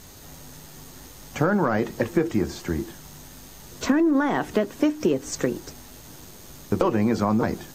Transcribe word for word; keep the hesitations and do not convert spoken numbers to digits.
Turn right at fiftieth Street. Turn left at fiftieth Street. The building is on the right.